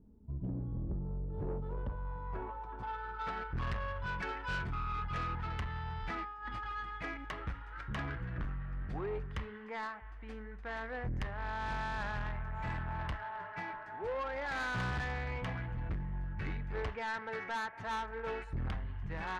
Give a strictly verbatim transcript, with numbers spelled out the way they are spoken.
Waking up in paradise. Oh yeah. People gamble but I've lost my time.